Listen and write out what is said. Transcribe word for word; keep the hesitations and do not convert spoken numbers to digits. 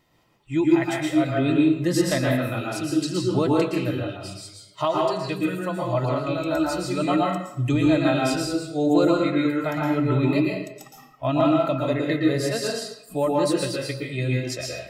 you actually are doing this kind of analysis, which is a vertical analysis. How it is different from a horizontal analysis? You are not doing analysis over a period of time, you are doing it on a comparative basis for this specific year itself.